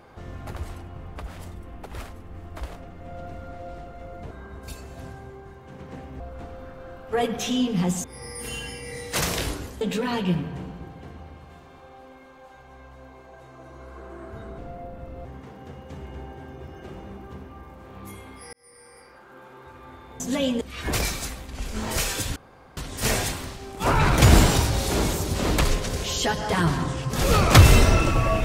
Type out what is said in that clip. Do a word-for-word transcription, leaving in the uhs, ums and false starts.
Red team has the dragon. Slain. Shut down.